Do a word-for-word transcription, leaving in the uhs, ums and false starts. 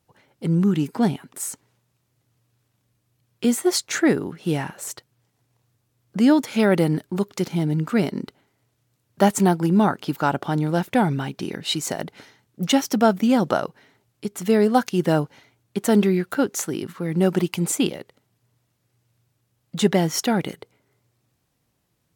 and moody glance. "Is this true?" he asked. The old harridan looked at him and grinned. "That's an ugly mark you've got upon your left arm, my dear," she said, "just above the elbow. It's very lucky, though. It's under your coat sleeve, where nobody can see it." Jabez started.